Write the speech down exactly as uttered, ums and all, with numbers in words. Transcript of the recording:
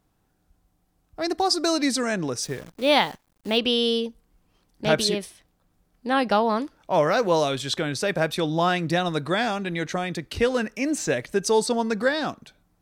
I mean, the possibilities are endless here. Yeah. Maybe, maybe you... if... No, go on. All right, well, I was just going to say, perhaps you're lying down on the ground and you're trying to kill an insect that's also on the ground.